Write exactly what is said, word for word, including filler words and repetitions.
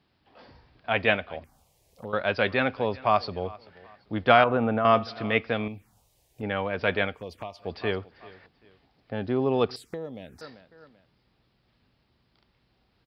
identical, or as identical as possible. We've dialed in the knobs to make them, you know, as identical as possible too. Going to do a little experiment.